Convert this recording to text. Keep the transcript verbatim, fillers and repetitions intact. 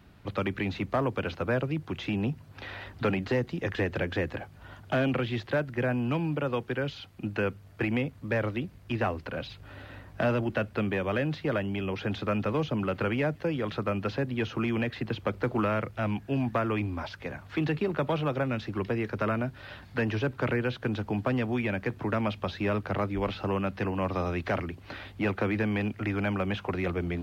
repertori principal, òperes de Verdi, Puccini, Donizetti, etcètera, etcètera. Ha enregistrat gran nombre d'òperes de primer Verdi i d'altres. Ha debutat també a València l'any mil nou-cents setanta-dos amb La Traviata i el setanta-set hi assolí un èxit espectacular amb Un ballo in maschera. Fins aquí el que posa la gran enciclopèdia catalana d'en Josep Carreras, que ens acompanya avui en aquest programa especial que Ràdio Barcelona té l'honor de dedicar-li i el que evidentment li donem la més cordial benvinguda.